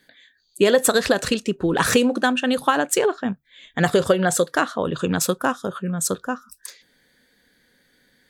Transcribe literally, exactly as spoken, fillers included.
ילד צריך להתחיל טיפול, הכי מוקדם שאני יכולה להציע לכם. אנחנו יכולים לעשות ככה, או יכולים לעשות ככה, או יכולים לעשות ככה.